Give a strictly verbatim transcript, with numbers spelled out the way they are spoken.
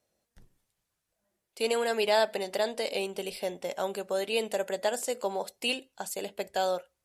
Tiene una mirada penetrante e inteligente, aunque podría interpretarse como hostil hacia el espectador.